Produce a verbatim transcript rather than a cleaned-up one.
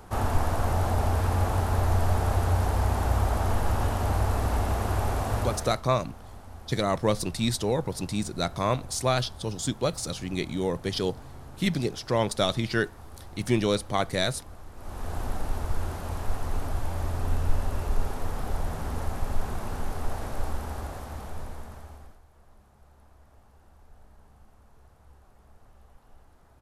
Suplex dot com. Check out our Pro Wrestling Tees store, pro wrestling tees dot com slash social suplex. That's where you can get your official Keeping It Strong style t-shirt. If you enjoy this podcast,